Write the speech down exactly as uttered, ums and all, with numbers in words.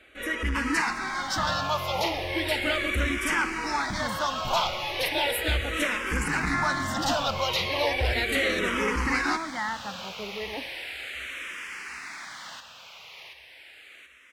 Taking a nap, trying muscle who? We gon' grab until you tap. Wanna hear something pop? It's not a snap attack. Cause everybody's a killer, but they know what I did. No, ya, tampoco es bueno.